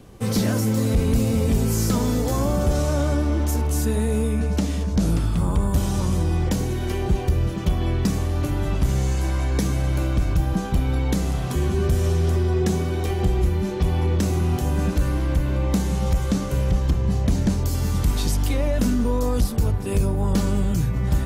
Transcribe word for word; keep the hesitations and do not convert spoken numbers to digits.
Just need someone to take her home. She's giving boys what they want.